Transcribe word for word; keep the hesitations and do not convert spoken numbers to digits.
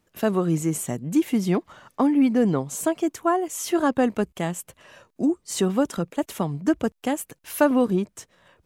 Favorisez sa diffusion en lui donnant cinq étoiles sur Apple Podcast ou sur votre plateforme de podcast favorite.